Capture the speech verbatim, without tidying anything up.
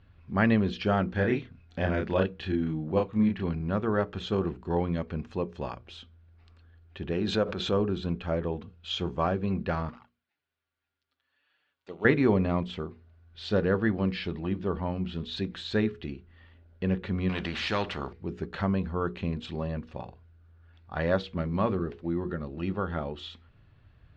My name is John Petty, and I'd like to welcome you to another episode of Growing Up in Flip-Flops. Today's episode is entitled Surviving Donna. The radio announcer said everyone should leave their homes and seek safety in a community shelter with the coming hurricane's landfall. I asked my mother if we were going to leave our house